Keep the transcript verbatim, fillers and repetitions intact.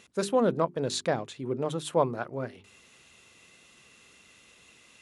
If this one had not been a scout, he would not have swum that way.